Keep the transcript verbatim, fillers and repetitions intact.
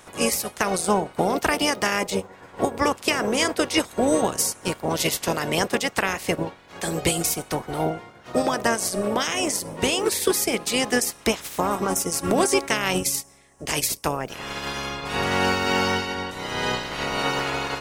Isso causou contrariedade, o bloqueamento de ruas e congestionamento de tráfego também se tornou uma das mais bem-sucedidas performances musicais da história.